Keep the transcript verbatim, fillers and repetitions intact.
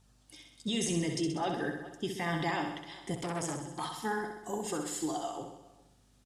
Using the debugger, he found out that there was a buffer overflow.